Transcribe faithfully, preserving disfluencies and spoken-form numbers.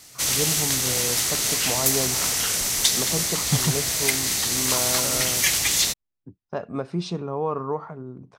علمهم بتكتيك معين، ما كانش خلفهم، ما ما فيش اللي هو الروح اللي